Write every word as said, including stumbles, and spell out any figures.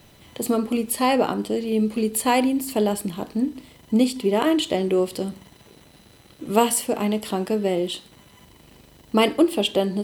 dass man Polizeibeamte, die den Polizeidienst verlassen hatten, nicht wieder einstellen durfte. Was für eine kranke Welt. Mein Unverständnis